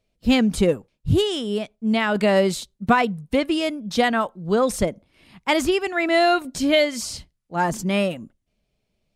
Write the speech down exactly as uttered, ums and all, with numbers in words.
him to. He now goes by Vivian Jenna Wilson and has even removed his last name.